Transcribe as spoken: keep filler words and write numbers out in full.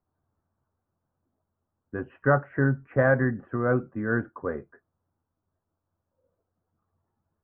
The structure chattered throughout the earthquake.